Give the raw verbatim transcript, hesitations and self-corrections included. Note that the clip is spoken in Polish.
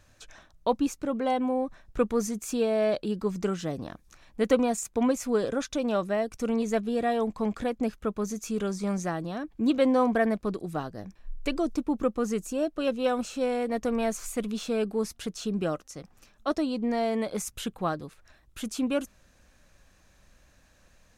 opis problemu, propozycje jego wdrożenia. Natomiast pomysły roszczeniowe, które nie zawierają konkretnych propozycji rozwiązania, nie będą brane pod uwagę. Tego typu propozycje pojawiają się natomiast w serwisie Głos Przedsiębiorcy. Oto jeden z przykładów. Przedsiębiorcy